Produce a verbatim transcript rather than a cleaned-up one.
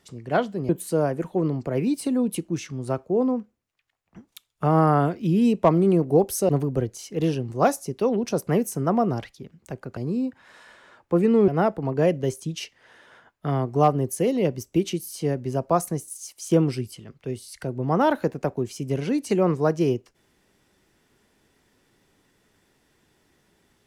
граждане верховному правителю, текущему закону, и, по мнению Гоббса, выбрать режим власти, то лучше остановиться на монархии, так как они повинуются, она помогает достичь главной цели – обеспечить безопасность всем жителям. То есть, как бы монарх – это такой вседержитель, он владеет